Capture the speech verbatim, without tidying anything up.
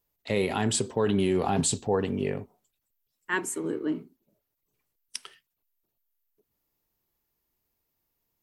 hey, I'm supporting you, I'm supporting you. Absolutely.